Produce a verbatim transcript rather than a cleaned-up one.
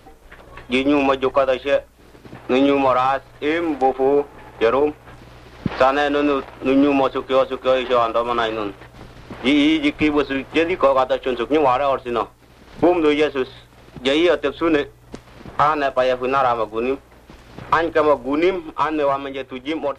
Ginyu majukadashe nunyu moras im bufu jarum sana nunu nunyu masukyo sukyo isho anda manai nun ji ji ki busu jadi ko kata chunsuk nyu wara orsino bum do Yesus jai atep sune ana paya funara magunim an kama gunim an me wa manje tujim